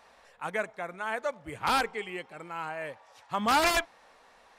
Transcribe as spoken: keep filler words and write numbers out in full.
अगर करना है तो बिहार के लिए करना है। हमारे